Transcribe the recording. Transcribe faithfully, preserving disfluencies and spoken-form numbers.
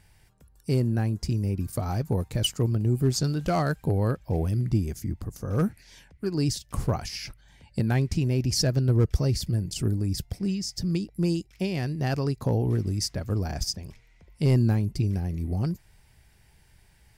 In nineteen eighty-five, Orchestral Maneuvers in the Dark, or O M D if you prefer, released Crush. In nineteen eighty-seven, The Replacements released Pleased to Meet Me, and Natalie Cole released Everlasting. In nineteen ninety-one,